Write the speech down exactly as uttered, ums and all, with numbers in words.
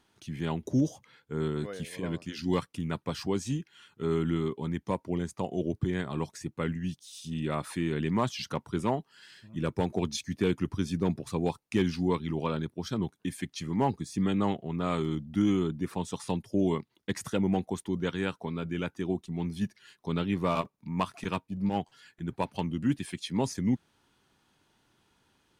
qui vient en cours, euh, ouais, qui fait ouais, avec ouais. les joueurs qu'il n'a pas choisis. Euh, le, on n'est pas pour l'instant européen, alors que c'est pas lui qui a fait les matchs jusqu'à présent. Mmh. Il n'a pas encore discuté avec le président pour savoir quel joueur il aura l'année prochaine. Donc effectivement, que si maintenant on a euh, deux défenseurs centraux euh, extrêmement costauds derrière, qu'on a des latéraux qui montent vite, qu'on arrive à marquer rapidement et ne pas prendre de but, effectivement, c'est nous